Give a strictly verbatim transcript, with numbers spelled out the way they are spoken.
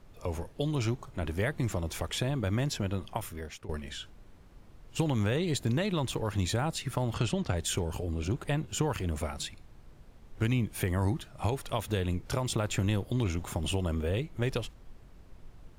over onderzoek naar de werking van het vaccin bij mensen met een afweerstoornis. ZonMW is de Nederlandse organisatie van gezondheidszorgonderzoek en zorginnovatie. Benien Vingerhoed, hoofdafdeling translationeel onderzoek van ZonMW, weet als